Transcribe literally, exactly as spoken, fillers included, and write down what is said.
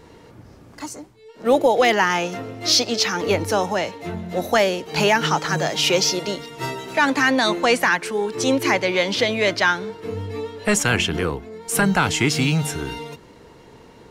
开始。如果未来是一场演奏会，我会培养好他的学习力，让他能挥洒出精彩的人生乐章。S 二十六三大学习因子。